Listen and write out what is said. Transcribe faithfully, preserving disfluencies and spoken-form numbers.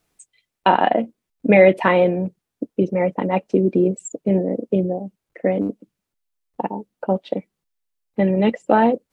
uh, maritime these maritime activities in the in the current uh, culture. And the next slide.